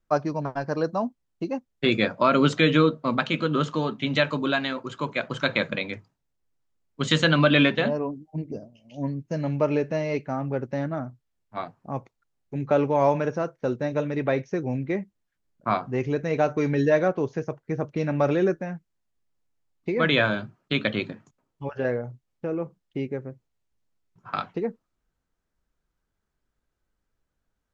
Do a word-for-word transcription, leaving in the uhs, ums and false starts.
बाकी को मैं कर लेता हूँ। ठीक है। ठीक है, और उसके जो बाकी को दोस्त को तीन चार को बुलाने हैं, उसको क्या, उसका क्या करेंगे? उसी से नंबर ले लेते हैं। यार उन, उनके उनसे नंबर लेते हैं, एक काम करते हैं ना। हाँ। आप तुम कल को आओ मेरे साथ, चलते हैं कल मेरी बाइक से घूम के। हाँ, देख लेते हैं, एक आध कोई मिल जाएगा तो उससे सबके सबके नंबर ले लेते हैं। ठीक है। बढ़िया है। ठीक है, ठीक है। हो जाएगा। चलो ठीक है फिर। हाँ। ठीक है।